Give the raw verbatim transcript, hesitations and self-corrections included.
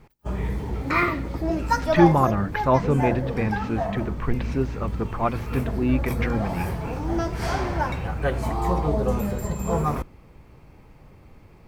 Two monarchs also made advances to the princes of the Protestant League in Germany.